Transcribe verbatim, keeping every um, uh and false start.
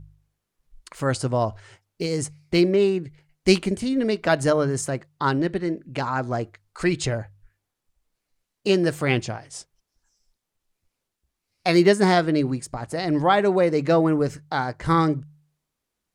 first of all, is they made, they continue to make Godzilla this like omnipotent god-like creature in the franchise. And he doesn't have any weak spots. And right away they go in with uh, Kong